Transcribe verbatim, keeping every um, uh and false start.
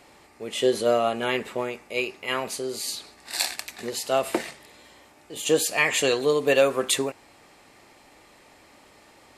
which is uh, nine point eight ounces. This stuff is just actually a little bit over two.